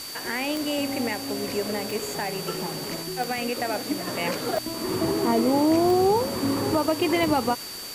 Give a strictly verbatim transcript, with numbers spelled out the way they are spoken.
आएंगे फिर मैं आपको वीडियो बना के सारी दिखाऊंगी। अब आएंगे तब आपसे मिलते हैं। हेलो बाबा, किधर है बाबा?